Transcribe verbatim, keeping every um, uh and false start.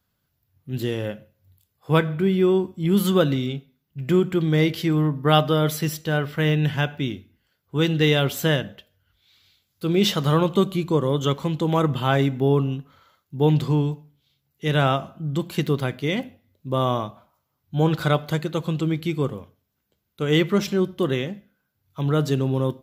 যে what do you usually do to make your brother, sister, friend happy when they are sad? তুমি সাধারণত কি করো যখন তোমার ভাই, বোন, বন্ধু এরা দুঃখিত থাকে বা মন খারাপ থাকে, তখন তুমি কি করো? তো এই প্রশ্নের উত্তরে আমরা যে নমুনা